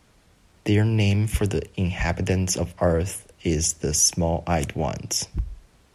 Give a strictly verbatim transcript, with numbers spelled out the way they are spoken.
Their name for the inhabitants of Earth is the Small-Eyed Ones.